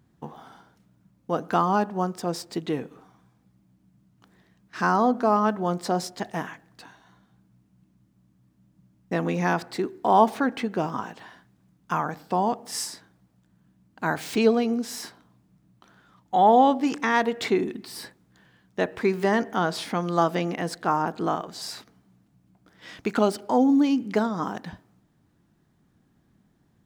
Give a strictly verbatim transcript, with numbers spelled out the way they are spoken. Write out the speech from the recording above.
what God wants us to do, how God wants us to act, then we have to offer to God our thoughts, our feelings, all the attitudes that prevent us from loving as God loves. Because only God